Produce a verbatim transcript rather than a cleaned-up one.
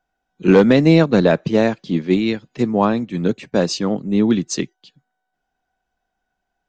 Le menhir de la pierre qui vire témoigne d'une occupation néolithique.